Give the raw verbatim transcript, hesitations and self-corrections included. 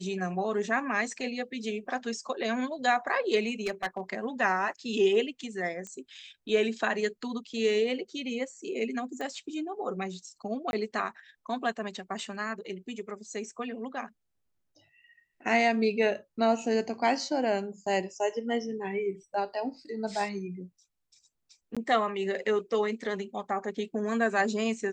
de namoro, jamais que ele ia pedir para tu escolher um lugar para ir. Ele iria para qualquer lugar que ele quisesse e ele faria tudo que ele queria se ele não quisesse te pedir namoro. Mas como ele tá completamente apaixonado, ele pediu para você escolher um lugar. Ai, amiga, nossa, eu já tô quase chorando, sério. Só de imaginar isso, dá até um frio na barriga. Então, amiga, eu tô entrando em contato aqui com uma das agências